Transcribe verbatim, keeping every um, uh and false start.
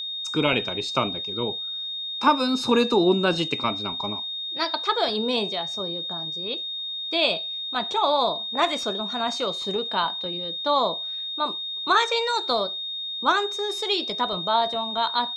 作られたりしたんだけど、多分それと同じって感じなのかな。なんか多分イメージはそういう感じで、まあ今日なぜそれの話をするかというと、まあマージンノートワン、ツー、スリーって多分バージョンがあっ